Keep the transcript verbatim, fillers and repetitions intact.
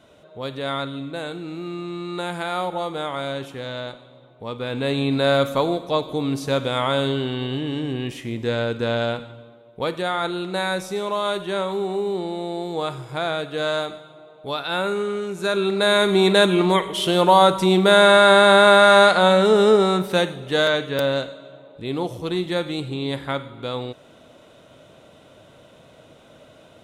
وجعلنا النهار معاشا وبنينا فوقكم سبعا شدادا وجعلنا سراجا وهاجا وأنزلنا من المعصرات ماء ثجاجا لنخرج به حبا